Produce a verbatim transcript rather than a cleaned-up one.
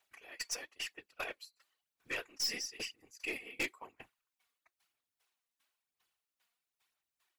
gleichzeitig betreibst, werden sie sich ins Gehege kommen.